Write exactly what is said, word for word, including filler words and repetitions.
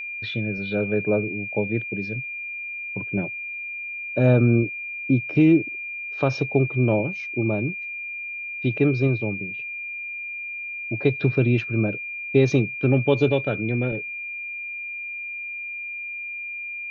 chinesa já veio de lá o Covid, por exemplo, porque não? Ahm, e que faça com que nós, humanos, fiquemos em zombies. O que é que tu farias primeiro? É assim, tu não podes adotar nenhuma.